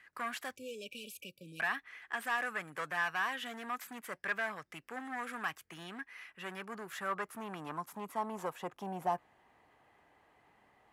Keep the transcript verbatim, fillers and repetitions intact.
konštatuje lekárska komora a zároveň dodáva, že nemocnice prvého typu môžu mať tým, že nebudú všeobecnými nemocnicami so všetkými základnými